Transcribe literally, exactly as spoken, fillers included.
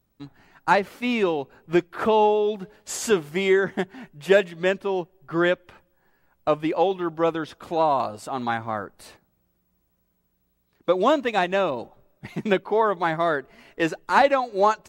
I feel the cold, severe, judgmental grip of the older brother's claws on my heart. But one thing I know in the core of my heart is I don't want